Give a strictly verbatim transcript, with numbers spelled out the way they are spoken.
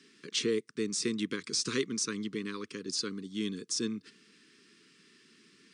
a check, then send you back a statement saying you've been allocated so many units. And